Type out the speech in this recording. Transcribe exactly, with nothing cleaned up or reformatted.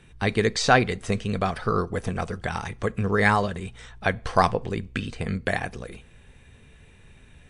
I get excited thinking about her with another guy, but in reality, I'd probably beat him badly.